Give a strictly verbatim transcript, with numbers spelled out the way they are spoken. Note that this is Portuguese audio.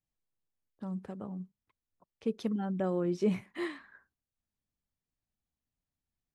Então tá bom. O que que manda hoje?